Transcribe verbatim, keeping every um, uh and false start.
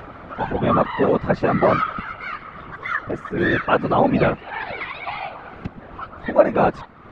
몸에 맞고 다시 한번 패스 빠져나옵니다. 소가리가